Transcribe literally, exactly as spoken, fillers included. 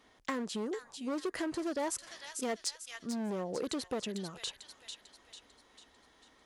And you? Will you come to the desk? Yet, no, it is better not.